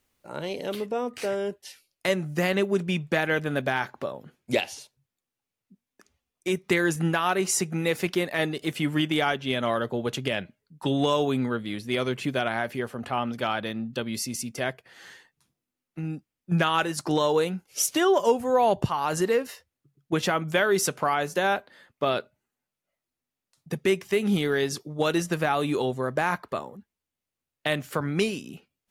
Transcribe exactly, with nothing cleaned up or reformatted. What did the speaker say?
I am about that. And then it would be better than the backbone. Yes. It there's not a significant, and if you read the I G N article, which again, glowing reviews, the other two that I have here from Tom's Guide and W C C Tech, n- not as glowing, still overall positive, which I'm very surprised at. But the big thing here is, what is the value over a backbone? And for me,